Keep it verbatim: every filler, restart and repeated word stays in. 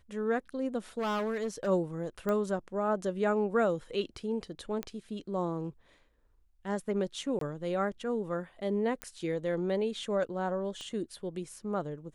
Directly the flower is over, it throws up rods of young growth eighteen to twenty feet long. As they mature, they arch over, and next year their many short lateral shoots will be smothered with